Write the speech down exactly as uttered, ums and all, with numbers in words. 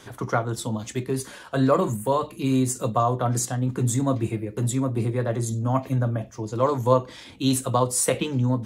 have to travel so much, because a lot of work is about understanding consumer behavior, consumer behavior that is not in the metros. A lot of work is about setting newer